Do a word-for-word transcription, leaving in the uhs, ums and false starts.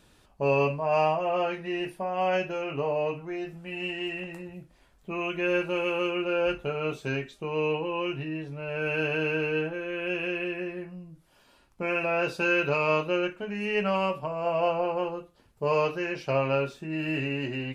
Oh, magnify the Lord with me. Together let us extol his name. Blessed are the clean of heart, for they shall see